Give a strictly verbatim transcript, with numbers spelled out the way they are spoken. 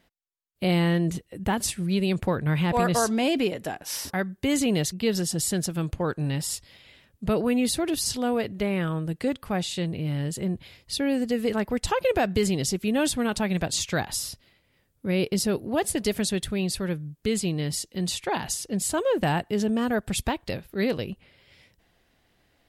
And that's really important. Our happiness. Or, or maybe it does. Our busyness gives us a sense of importance. But when you sort of slow it down, the good question is, and sort of the, like we're talking about busyness. If you notice, we're not talking about stress, right? And so what's the difference between sort of busyness and stress? And some of that is a matter of perspective, really.